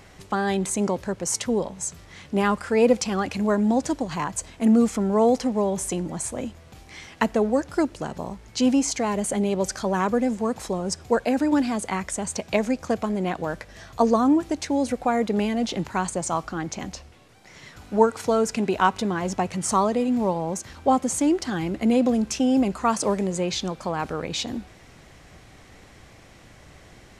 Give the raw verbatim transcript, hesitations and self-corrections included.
find single-purpose tools. Now creative talent can wear multiple hats and move from role to role seamlessly. At the workgroup level, G V Stratus enables collaborative workflows where everyone has access to every clip on the network, along with the tools required to manage and process all content. Workflows can be optimized by consolidating roles, while at the same time enabling team and cross-organizational collaboration.